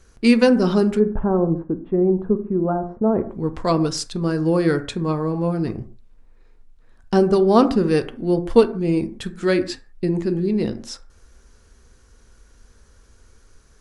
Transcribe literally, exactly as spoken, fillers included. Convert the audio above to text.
Even the hundred pounds that Jane took you last night were promised to my lawyer tomorrow morning, and the want of it will put me to great inconvenience.